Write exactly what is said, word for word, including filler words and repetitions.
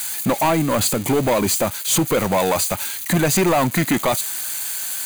no ainoasta globaalista supervallasta. Kyllä sillä on kyky katsoa